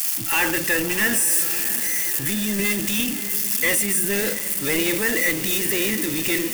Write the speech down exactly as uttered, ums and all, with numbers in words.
are the terminals V union T. S is the variable and T is the nth. We can